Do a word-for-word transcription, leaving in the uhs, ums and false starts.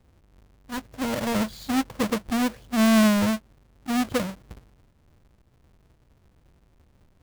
حتی عاشق و بیخی اینجا